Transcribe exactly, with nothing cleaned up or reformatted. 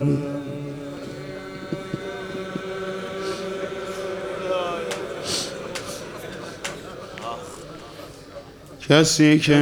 کسی که